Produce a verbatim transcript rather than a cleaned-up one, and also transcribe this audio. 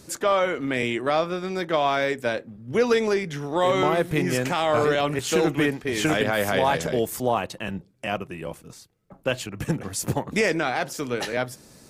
Let's go me, rather than the guy that willingly drove in my opinion, his car around it should have been, should have hey, been hey, flight hey, hey, or hey. flight and out of the office. That should have been the response. Yeah, no, absolutely. absolutely.